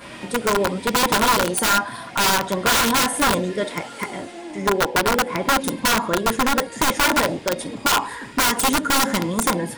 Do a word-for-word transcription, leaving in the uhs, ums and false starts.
这个我们这边整理了一下呃整个二零二四年的一个财财就是我国的一个财政情况和一个税收的税收的一个情况。那其实可以很明显的